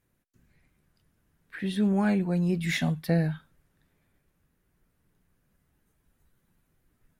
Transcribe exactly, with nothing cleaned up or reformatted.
plus ou moins éloigné du chanteur.